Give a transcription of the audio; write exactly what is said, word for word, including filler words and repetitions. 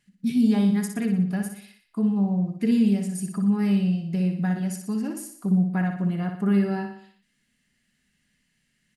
y hay unas preguntas como trivias, así como de, de varias cosas, como para poner a prueba.